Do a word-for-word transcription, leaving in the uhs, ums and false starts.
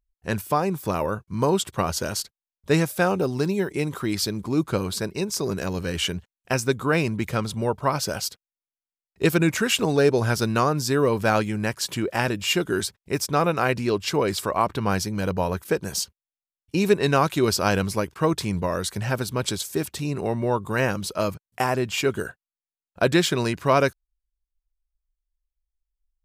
and fine flour, most processed, they have found a linear increase in glucose and insulin elevation as the grain becomes more processed. If a nutritional label has a non-zero value next to added sugars, it's not an ideal choice for optimizing metabolic fitness. Even innocuous items like protein bars can have as much as fifteen or more grams of added sugar. Additionally, products